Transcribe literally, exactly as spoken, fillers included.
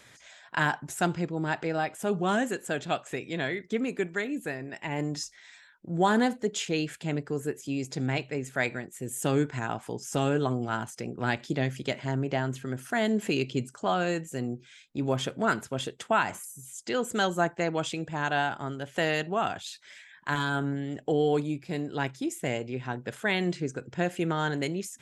Uh, some people might be like, so why is it so toxic? You know, give me a good reason. And one of the chief chemicals that's used to make these fragrances so powerful, so long lasting, like, you know, if you get hand-me-downs from a friend for your kids' clothes and you wash it once, wash it twice, it still smells like they're washing powder on the third wash. Um, or you can, like you said, you hug the friend who's got the perfume on and then you